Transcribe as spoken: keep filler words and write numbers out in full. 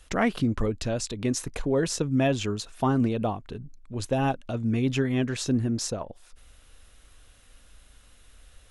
striking protest against the coercive measures finally adopted was that of Major Anderson himself.